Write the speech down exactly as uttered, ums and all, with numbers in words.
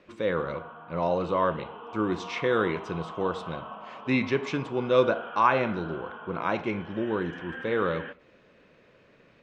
Pharaoh and all his army, through his chariots and his horsemen. The Egyptians will know that I am the Lord when I gain glory through Pharaoh